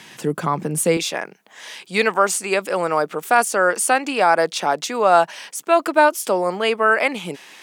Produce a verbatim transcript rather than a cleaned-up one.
through compensation. University of Illinois professor Sundiata Chajua spoke about stolen labor and hinted